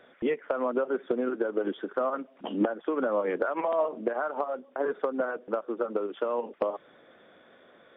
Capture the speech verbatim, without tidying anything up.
یک فرماندار سنی رو در بلوچستان منصوب نماید. اما به هر حال اهل سنت و خصوصا داداشام